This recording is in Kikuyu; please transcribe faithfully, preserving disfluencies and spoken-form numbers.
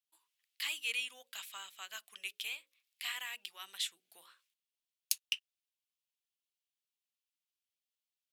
kaigĩrĩirwo kababa gakunĩke ka rangi wa macungwa.